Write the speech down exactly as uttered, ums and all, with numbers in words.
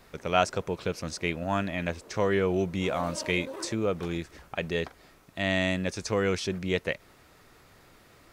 With the last couple of clips on Skate one, and the tutorial will be on Skate two, I believe I did. And the tutorial should be at the